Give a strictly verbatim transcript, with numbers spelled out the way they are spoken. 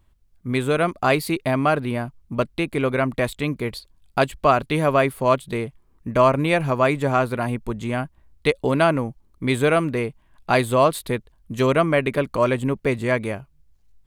ਮਿਜ਼ੋਰਮ ਆਈ C M R ਦੀਆਂ ਬੱਤੀ kilogram testing kits ਅੱਜ ਭਾਰਤੀ ਹਵਾਈ ਫ਼ੌਜ ਦੇ ਡੌਰਨੀਅਰ ਹਵਾਈ ਜਹਾਜ਼ ਰਾਹੀਂ ਪੁੱਜੀਆਂ ਤੇ ਉਨ੍ਹਾਂ ਨੂੰ ਮਿਜ਼ੋਰਮ ਦੇ ਆਈਜ਼ੌਲ ਸਥਿਤ ਜ਼ੋਰਮ ਮੈਡੀਕਲ ਕਾਲਜ ਨੂੰ ਭੇਜਿਆ ਗਿਆ।